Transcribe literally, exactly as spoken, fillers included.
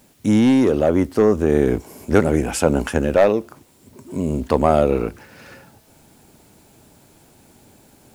y el hábito de, de una vida sana en general, tomar